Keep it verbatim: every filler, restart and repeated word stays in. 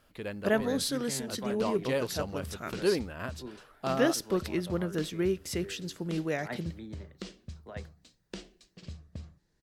Could end but up I've also listened to the audiobook a couple of times. For doing that. Uh, this book is one of those rare exceptions for me where I can